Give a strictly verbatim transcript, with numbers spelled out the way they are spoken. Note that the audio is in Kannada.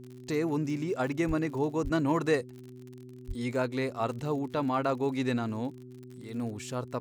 ಅಷ್ಟೇ ಒಂದ್ ಇಲಿ ಅಡ್ಗೆಮನೆಗ್ ಹೋಗೋದ್ನ ನೋಡ್ದೆ. ಈಗಾಗ್ಲೇ ಅರ್ಧ ಊಟ ಮಾಡಾಗೋಗಿದೆ ನಾನು, ಏನೋ ಹುಷಾರ್ ತಪ್ಪ